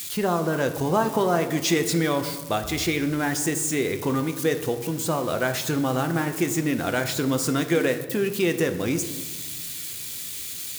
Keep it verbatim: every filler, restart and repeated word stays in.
Kiralara kolay kolay güç yetmiyor. Bahçeşehir Üniversitesi Ekonomik ve Toplumsal Araştırmalar Merkezi'nin araştırmasına göre Türkiye'de Mayıs